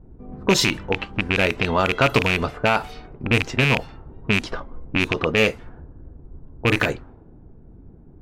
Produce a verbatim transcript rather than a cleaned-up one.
少しお聞きづらい点はあるかと思いますが、現地での雰囲気ということで、ご理解